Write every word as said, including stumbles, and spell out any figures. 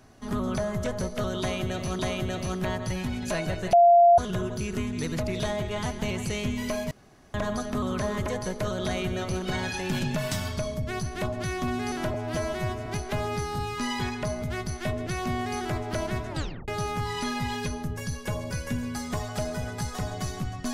घोड़ा जत को लाइन हो लाइन होनाते संगत लूटी रे लिपस्टिक लगाते से आराम घोड़ा जत को लाइन होनाते